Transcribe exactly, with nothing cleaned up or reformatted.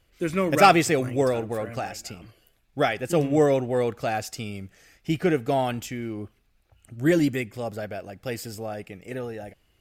There's no. It's obviously a world world class right team, right? That's mm-hmm. a world world class team. He could have gone to really big clubs. I bet, like places like in Italy, like